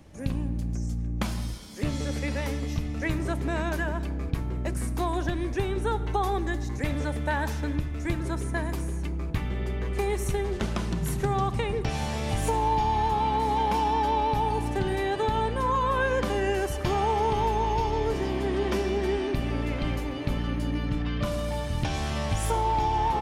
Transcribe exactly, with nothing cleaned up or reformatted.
Dreams, dreams of revenge, dreams of murder, explosion, dreams of bondage, dreams of passion, dreams of sex, kissing, stroking, softly the night is closing.